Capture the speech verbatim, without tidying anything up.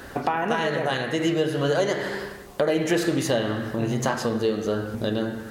पाएन पाएन पाएन त्यति बेरसम्म चाहिँ होइन एउटा इन्ट्रेस्टको विषयमा भने चाहिँ चासो हुन्छै हुन्छ होइन